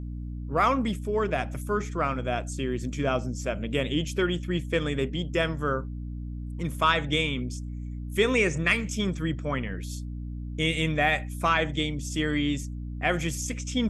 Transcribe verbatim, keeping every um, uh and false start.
round before that, the first round of that series in two thousand seven, again, age thirty-three Finley, they beat Denver in five games. Finley has nineteen three-pointers in, in that five-game series, averages sixteen